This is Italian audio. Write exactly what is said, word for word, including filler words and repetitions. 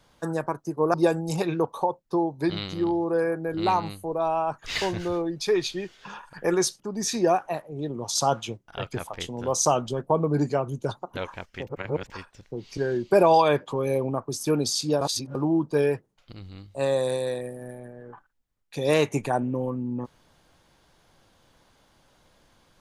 particola di agnello cotto venti Mh. ore Mh. nell'anfora con i ceci e le sp tu di sì, eh? Eh, io lo assaggio, Ho perché faccio non lo capito. assaggio, eh, quando mi ricapita. Ho capito, beh, ho capito. Okay, però ecco è una questione sia di salute, Mh-mh. ehm, che etica, non